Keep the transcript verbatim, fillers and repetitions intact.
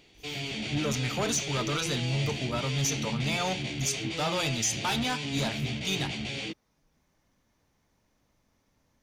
Los mejores jugadores del mundo jugaron ese torneo, disputado en España y Argentina.